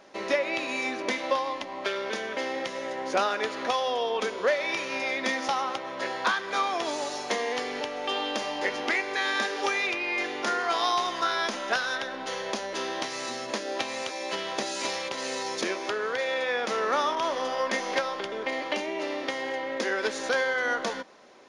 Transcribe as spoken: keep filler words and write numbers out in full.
Days before, sun is cold and rain is hot, and I know it's been that way for all my time, till forever on it comes, through the circle.